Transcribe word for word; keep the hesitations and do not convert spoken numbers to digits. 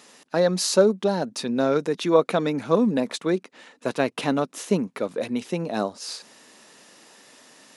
I am so glad to know that you are coming home next week that I cannot think of anything else.